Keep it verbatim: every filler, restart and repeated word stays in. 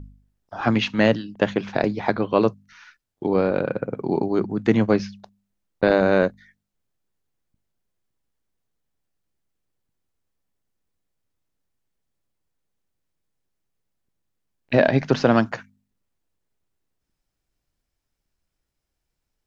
محامي شمال داخل في اي حاجه غلط، و... و... والدنيا بايظه. ف- هيكتور سلامانكا.